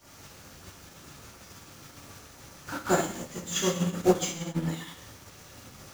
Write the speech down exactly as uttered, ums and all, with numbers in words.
Какая этот Джонни очень умная.